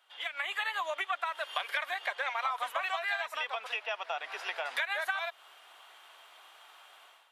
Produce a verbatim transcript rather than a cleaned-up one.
या नहीं करेंगे वो भी बता दे, बंद कर दे, कहते हमारा ऑफिस बंद हो गया, इसलिए बंद किया। क्या बता रहे हैं, किस लिए करें?